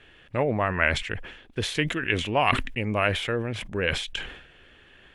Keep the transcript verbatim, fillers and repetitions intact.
No, my master, the secret is locked in thy servant's breast.